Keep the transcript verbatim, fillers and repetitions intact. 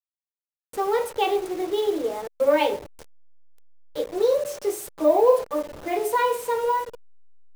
So let's get into the video. Great. It means to scold or criticize someone